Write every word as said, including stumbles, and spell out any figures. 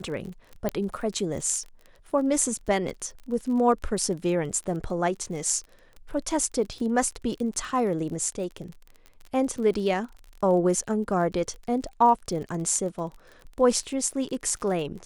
wondering, but incredulous, for Missus Bennet, with more perseverance than politeness, protested he must be entirely mistaken, and Lydia, always unguarded and often uncivil, boisterously exclaimed,